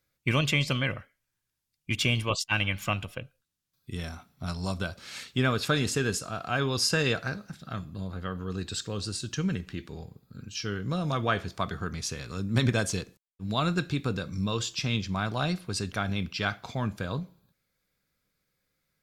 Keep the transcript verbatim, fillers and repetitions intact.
You don't change the mirror. You change what's standing in front of it. Yeah, I love that. You know, it's funny you say this. I, I will say, I, I don't know if I've ever really disclosed this to too many people. I'm sure, well, my wife has probably heard me say it. Maybe that's it. One of the people that most changed my life was a guy named Jack Kornfield.